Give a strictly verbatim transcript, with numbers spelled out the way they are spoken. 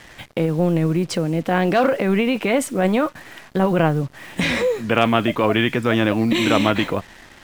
egun euritxo honetan. Gaur euririk ez, baino lau gradu. Dramatikoa, euririk ez baina egun dramatikoa.